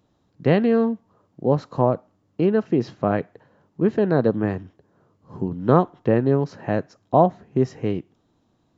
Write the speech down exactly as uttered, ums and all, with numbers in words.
Daniel was caught in a fist fight with another man, who knocked Daniel's hat off his head.